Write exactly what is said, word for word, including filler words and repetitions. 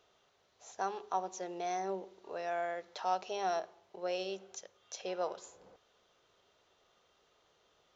Some of the men were talking at wait tables.